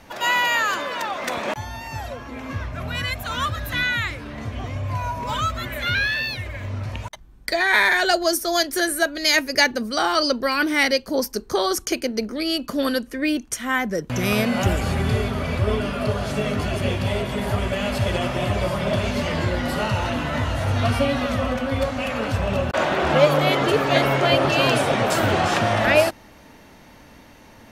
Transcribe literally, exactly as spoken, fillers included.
Girl, it was so intense up in there. I forgot the vlog. LeBron had it coast to coast, kick it to green, corner three, tie the damn game. Listen, defense playing games.